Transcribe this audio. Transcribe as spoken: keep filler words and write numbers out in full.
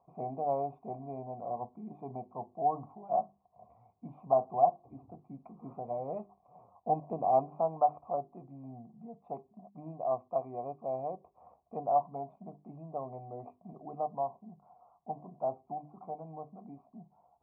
Sendereis stellen wir Ihnen europäische Metropolen vor. Ich war dort, ist der Titel dieser Reihe. Und den Anfang macht heute Wien. Wir checken Wien auf Barrierefreiheit, denn auch Menschen mit Behinderungen möchten Urlaub machen. Und um das tun zu können, muss man wissen,